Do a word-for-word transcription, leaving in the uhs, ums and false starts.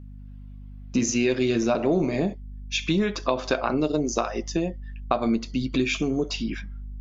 Die Serie Salome spielt auf der anderen Seite aber mit biblischen Motiven.